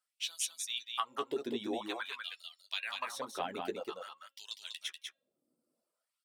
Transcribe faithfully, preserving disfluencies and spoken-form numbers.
അംഗത്വത്തിന് യോഗ്യമല്ലെന്നാണ് പരാമർശം കാണിക്കുന്നതെന്ന് തുറന്നടിച്ചു.